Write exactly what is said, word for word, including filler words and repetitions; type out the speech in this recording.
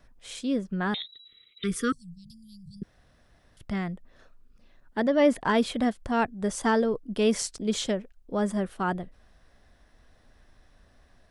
She is mad. I saw her running left hand. Otherwise, I should have thought the sallow Geistlicher was her father.